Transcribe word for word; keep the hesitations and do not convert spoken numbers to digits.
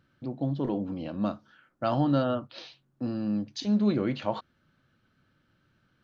都工作了五年嘛，然后呢，嗯，京都有一条